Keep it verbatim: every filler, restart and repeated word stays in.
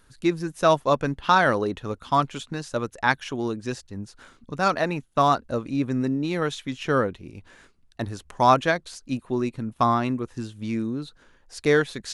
gives itself up entirely to the consciousness of its actual existence without any thought of even the nearest futurity, and his projects, equally confined with his views, scarce